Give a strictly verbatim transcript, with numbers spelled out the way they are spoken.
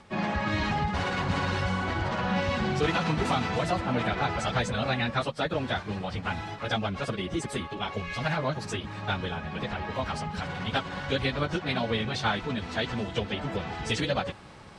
สวัสดีครับคุณผู้ฟัง Voice of America ภาคภาษาไทยเสนอรายงานข่าวสดสายตรงจากกรุงวอชิงตันประจำวันพฤหัสบดีที่สิบสี่ตุลาคมสองพันห้าร้อยหกสิบสี่ตามเวลาในประเทศไทยหัวข้อข่าวสำคัญนี้ครับเกิดเหตุระทึกในนอร์เวย์เมื่อชายผู้หนึ่งใช้ธนูโจมตีผู้คนเสียชีวิตและบาดเจ็บ